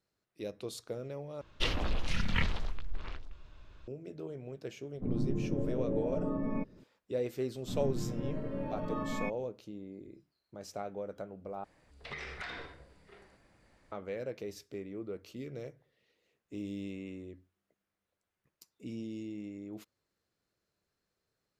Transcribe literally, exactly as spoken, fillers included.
E a Toscana é uma úmido e muita chuva, inclusive choveu agora. E aí fez um solzinho, bateu um sol aqui, mas tá, agora tá nublado. Primavera, que é esse período aqui, né? E, e o